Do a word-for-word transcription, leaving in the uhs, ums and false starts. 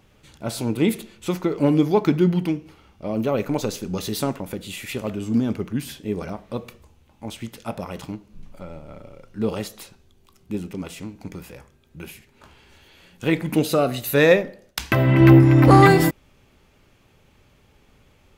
à son drift, sauf qu'on ne voit que deux boutons. Alors on me dire, mais comment ça se fait? Bon, c'est simple, en fait, il suffira de zoomer un peu plus, et voilà, hop, ensuite apparaîtront euh, le reste des automations qu'on peut faire dessus. Réécoutons ça vite fait.